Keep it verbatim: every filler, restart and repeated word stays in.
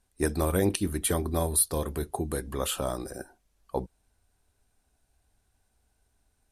Jednoręki wyciągnął z torby kubek blaszany.